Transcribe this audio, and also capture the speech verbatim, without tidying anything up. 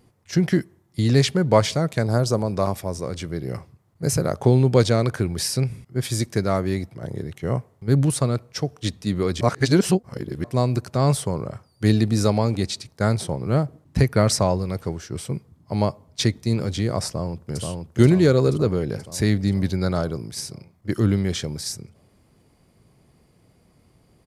Çünkü iyileşme başlarken her zaman daha fazla acı veriyor. Mesela kolunu bacağını kırmışsın ve fizik tedaviye gitmen gerekiyor. Ve bu sana çok ciddi bir acı. Ayıklandıktan sonra, belli bir zaman geçtikten sonra tekrar sağlığına kavuşuyorsun. Ama çektiğin acıyı asla unutmuyorsun. Asla unutmuyorsun. Gönül yaraları da böyle. Sevdiğin birinden ayrılmışsın. Bir ölüm yaşamışsın.